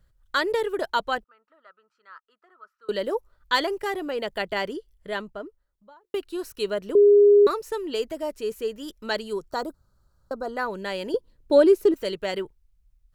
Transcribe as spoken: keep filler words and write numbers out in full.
Underwood అపార్ట్మెంట్లో లభించిన ఇతర వస్తువులలో అలంకారమైన కటారి, రంపం, బార్బెక్యూ స్కివర్లు, మాంసం లేతగా చేసేది మరియు తరుగు బల్ల ఉన్నాయని పోలీసులు తెలిపారు.